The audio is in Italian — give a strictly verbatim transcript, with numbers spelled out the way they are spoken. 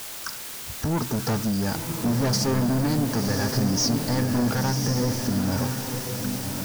Pur tuttavia, il riassorbimento della crisi ebbe un carattere effimero.